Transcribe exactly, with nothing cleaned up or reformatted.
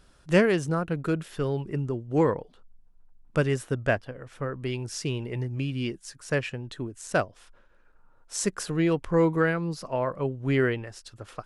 There is not a good film in the world, but is the better for being seen in immediate succession to itself. Six reel programs are a weariness to the